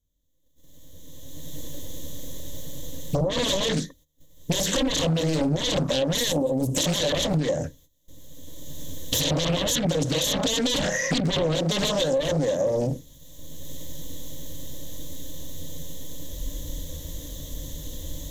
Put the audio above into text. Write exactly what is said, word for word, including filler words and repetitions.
No, es, es como la medio muerta, ¿no? Usted de Grandia. Se me momento estoy a pena y por momento no de Grandia, ¿no?